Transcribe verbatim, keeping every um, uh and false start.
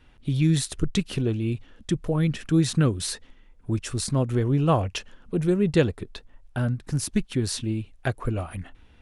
he used particularly to point to his nose, which was not very large, but very delicate, and conspicuously aquiline.